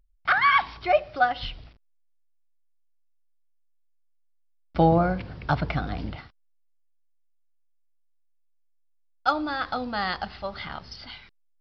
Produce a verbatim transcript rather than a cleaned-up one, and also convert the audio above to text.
Ah, straight flush. Four of a kind. Oh my, oh my, a full house.